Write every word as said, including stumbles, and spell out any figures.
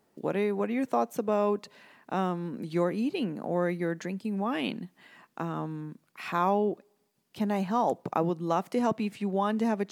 what are what are your thoughts about um, your eating or your drinking wine? Um, how can I help? I would love to help you. If you want to have a